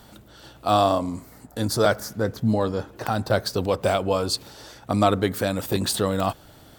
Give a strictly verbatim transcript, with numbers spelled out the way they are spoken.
Um, and so that's that's more the context of what that was. I'm not a big fan of things throwing off.